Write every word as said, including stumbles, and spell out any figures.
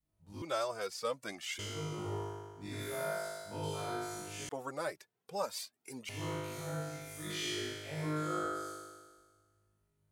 Blue Nile has something sh- overnight. Plus, enjoy free shipping and